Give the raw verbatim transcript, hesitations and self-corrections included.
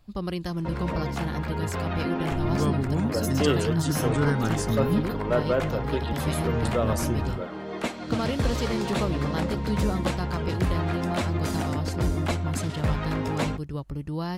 Pemerintah mendukung pelaksanaan tugas K P U dan Bawaslu Kemarin Presiden Jokowi melantik tujuh anggota K P U dan lima anggota Bawaslu untuk masa jabatan dua ribu dua puluh dua